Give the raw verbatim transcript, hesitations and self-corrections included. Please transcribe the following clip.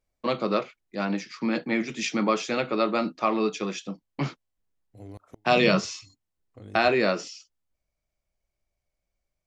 Ona kadar yani şu me- mevcut işime başlayana kadar ben tarlada çalıştım. Allah çok Her güzel. yaz. Hani Her yaz.